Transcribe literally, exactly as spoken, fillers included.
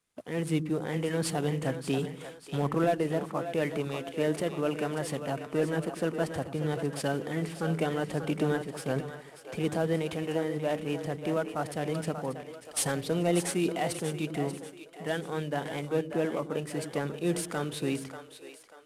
and G P U Adreno seven thirty, Motorola Razr forty Ultimate, real set dual camera setup, twelve megapixel plus thirteen megapixel and front camera thirty-two megapixel, three thousand eight hundred milliamp hour battery, thirty watt fast charging support. Samsung Galaxy S twenty-two run on the Android twelve operating system. It comes with